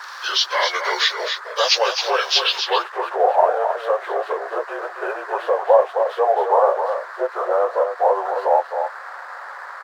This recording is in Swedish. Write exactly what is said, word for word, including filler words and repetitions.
is non-negotiable. That's why France is the place for your high-end essentials at fifty to eighty percent less than similar brands. Get your hands on Butterworth Soft.